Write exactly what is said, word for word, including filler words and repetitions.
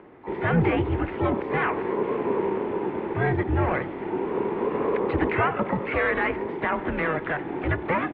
Someday he would float south. Or is it north? To the tropical paradise of South America in a bath.